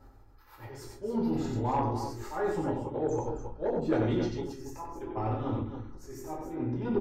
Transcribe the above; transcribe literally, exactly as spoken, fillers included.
responde um simulado, você faz uma prova, obviamente você está preparando, você está aprendendo